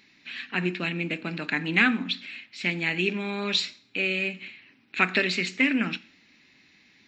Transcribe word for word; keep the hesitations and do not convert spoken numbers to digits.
habitualmente cuando caminamos. Si añadimos eh, factores externos,